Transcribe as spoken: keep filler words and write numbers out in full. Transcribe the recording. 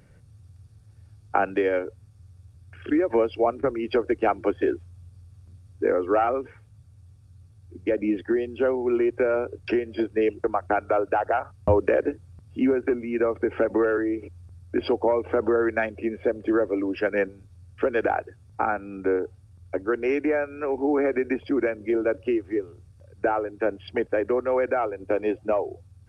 And there are three of us, one from each of the campuses. There was Ralph Geddes Granger, who later changed his name to Macandal Daga, now dead. He was the leader of the February, the so-called February nineteen seventy revolution in Trinidad. And uh, a Grenadian who headed the student guild at Cave Hill, Darlington Smith. I don't know where Darlington is now.